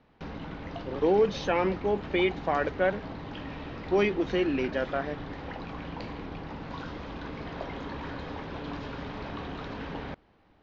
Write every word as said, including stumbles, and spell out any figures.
रोज शाम को पेट फाड़कर कोई उसे ले जाता है।